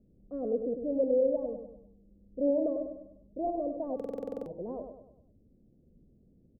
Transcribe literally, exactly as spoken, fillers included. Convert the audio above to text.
อ่านในสื่อพิมพ์วันนี้ยังรู้ไหมเรื่องนั้นกลายเป็นข่าวไปแล้ว